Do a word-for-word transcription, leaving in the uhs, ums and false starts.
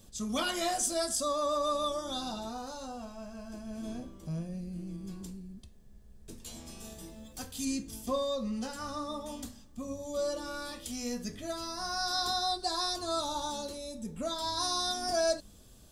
So I guess that's alright. I keep falling down, but when I hit the ground, I know I'll hit the ground.